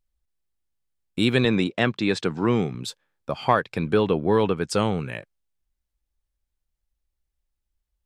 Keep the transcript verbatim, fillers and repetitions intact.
Even in the emptiest of rooms, the heart can build a world of its own.